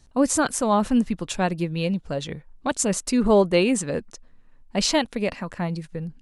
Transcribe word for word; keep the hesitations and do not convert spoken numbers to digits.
Oh, it's not so often that people try to give me any pleasure, much less two whole days of it. I shan't forget how kind you've been.